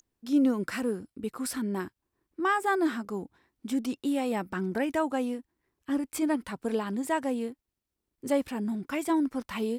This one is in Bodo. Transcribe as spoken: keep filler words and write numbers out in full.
गिनो ओंखारो बेखौ सान्ना, मा जानो हागौ जुदि ए.आइ.आ बांद्राय दावगायो आरो थिरांथाफोर लानो जागायो, जायफ्रा नंखाय जाउनफोर थायो।